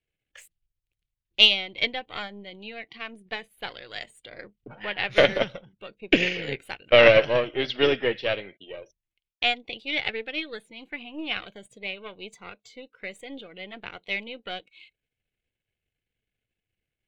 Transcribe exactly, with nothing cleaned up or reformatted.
and end up on the New York Times bestseller list or whatever book people are really excited about. All right. Well, it was really great chatting with you guys. And thank you to everybody listening for hanging out with us today while we talked to Chris and Jordan about their new book,